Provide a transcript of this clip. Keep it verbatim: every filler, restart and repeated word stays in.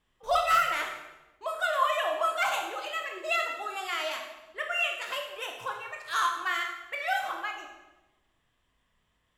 พูดมากนะมึงก็รู้อยู่มึงก็เห็นอยู่ไอ้นั่นมันเที่ยวกับกูยังไงอะแล้วมึงยังจะให้เด็กคนนี้มันออกมาเป็นลูกของมันอีก